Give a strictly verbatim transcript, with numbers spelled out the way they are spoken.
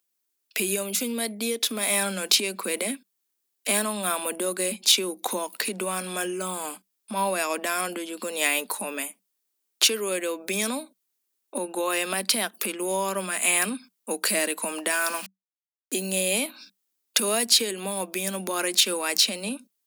Pi yomcwiny madit ma eno tye kwede, en ongamo doge ci okok ki dwon malongo ma oweko dano ducu gunyang i kome. Ci rwode obino ogoye matek pi lworo ma en oketo i kom dano. I ng'eye, too acel ma obino bote ci owace ni